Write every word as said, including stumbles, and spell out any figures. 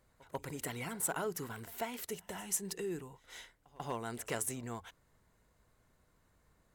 op een Italiaanse auto van vijftigduizend euro. Holland Casino.